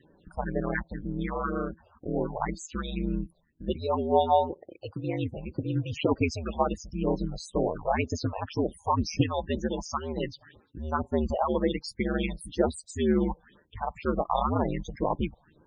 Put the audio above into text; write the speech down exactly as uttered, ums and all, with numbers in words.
kind of interactive mirror or live stream video wall. It could be anything. It could even be showcasing the hottest deals in the store, right? To some actual functional digital signage. Nothing to elevate experience, just to capture the eye and to draw people